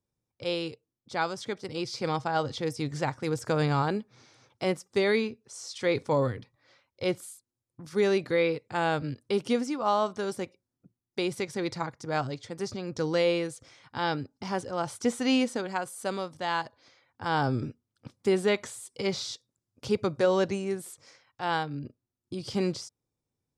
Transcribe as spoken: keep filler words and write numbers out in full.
a JavaScript and H T M L file that shows you exactly what's going on. And it's very straightforward. It's really great. Um, it gives you all of those like basics that we talked about, like transitioning, delays. Um, it has elasticity, so it has some of that um, physics-ish capabilities. Um, you can just